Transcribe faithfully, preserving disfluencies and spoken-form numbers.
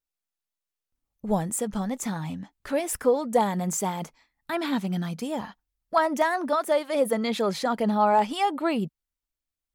Once upon a time, Chris called Dan and said, "I'm having an idea." When Dan got over his initial shock and horror, he agreed.